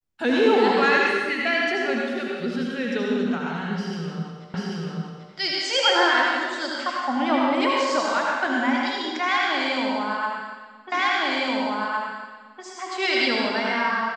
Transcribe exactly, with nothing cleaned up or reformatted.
很有关系，但这个却不是最终的答案，是吗？是吗？对，基本上来说就是他朋友没有手啊，他本来应该没有啊，当然没有啊，但是他却有了呀。